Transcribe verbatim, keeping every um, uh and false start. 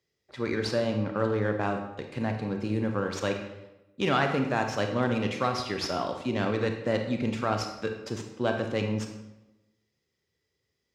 To what you were saying earlier about the connecting with the universe, like, you know, I think that's like learning to trust yourself, you know, that that you can trust that to let the things